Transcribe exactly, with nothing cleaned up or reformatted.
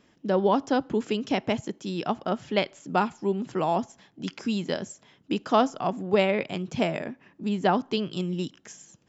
the waterproofing capacity of a flat's bathroom floors decreases because of wear and tear resulting in leaks